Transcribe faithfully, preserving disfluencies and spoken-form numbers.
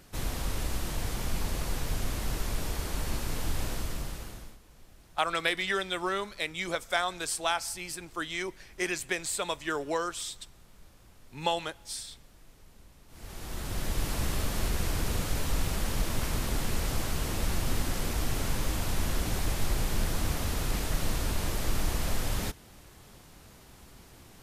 I don't know, maybe you're in the room and you have found this last season for you, it has been some of your worst moments.